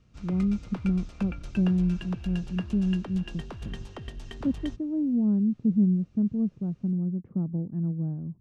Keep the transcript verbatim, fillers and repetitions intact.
One could not help staring at her and feeling interested, particularly one to whom the simplest lesson was a trouble and a woe.